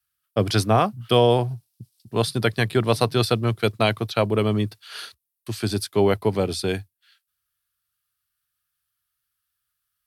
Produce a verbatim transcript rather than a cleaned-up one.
března do vlastně tak nějakého dvacátého sedmého května, jako třeba budeme mít tu fyzickou jako verzi.